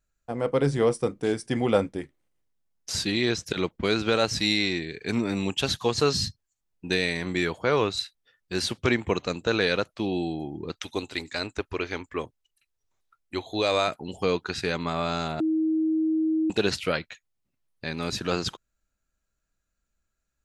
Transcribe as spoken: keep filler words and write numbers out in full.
Ah, me ha parecido bastante estimulante. Sí, este, lo puedes ver así en, en muchas cosas de en videojuegos. Es súper importante leer a tu, a tu contrincante, por ejemplo. Yo jugaba un juego que se llamaba Counter-Strike. Eh, no sé si lo has escuchado.